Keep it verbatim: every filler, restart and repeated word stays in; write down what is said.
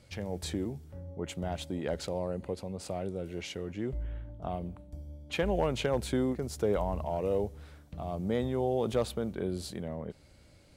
Channel two, which match the X L R inputs on the side that I just showed you. Um, channel one and channel two can stay on auto. Uh, manual adjustment is, you know,